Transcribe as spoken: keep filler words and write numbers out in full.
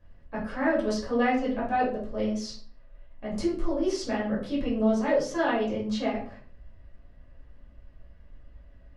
A crowd was collected about the place, and two policemen were keeping those outside in check.